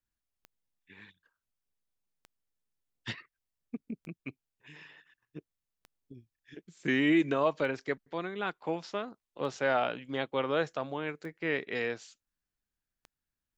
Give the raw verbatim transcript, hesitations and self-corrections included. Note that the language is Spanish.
Sí, no, pero es que ponen la cosa, o sea, me acuerdo de esta muerte que es